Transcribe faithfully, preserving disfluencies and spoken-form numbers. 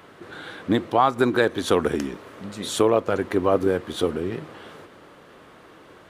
नहीं, पाँच दिन का एपिसोड है ये, सोलह तारीख के बाद का एपिसोड है ये।